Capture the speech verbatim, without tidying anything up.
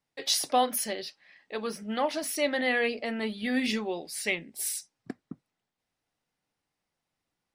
Church-sponsored, it was not a seminary in the usual sense.